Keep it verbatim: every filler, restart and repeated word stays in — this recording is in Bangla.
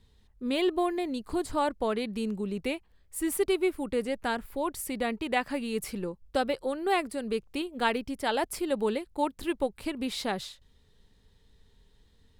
মেলবোর্নে নিখোঁজ হওয়ার পরের দিনগুলিতে সিসিটিভি ফুটেজে তাঁর ফোর্ড সিডানটি দেখা গিয়েছিল, তবে অন্য একজন ব্যক্তি গাড়িটি চালাচ্ছিল বলে কর্তৃপক্ষের বিশ্বাস।